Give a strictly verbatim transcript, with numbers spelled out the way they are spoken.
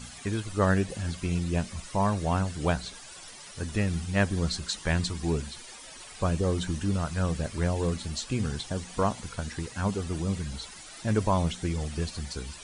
It is regarded as being yet a far wild west, a dim, nebulous expanse of woods, by those who do not know that railroads and steamers have brought the country out of the wilderness and abolished the old distances.